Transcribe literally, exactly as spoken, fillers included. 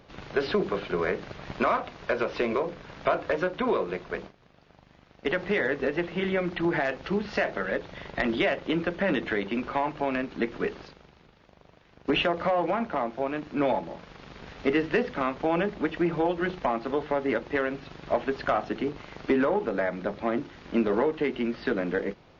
the superfluid, not as a single, but as a dual liquid. It appeared as if helium two had two separate and yet interpenetrating component liquids. We shall call one component normal. It is this component which we hold responsible for the appearance of viscosity below the lambda point in the rotating cylinder.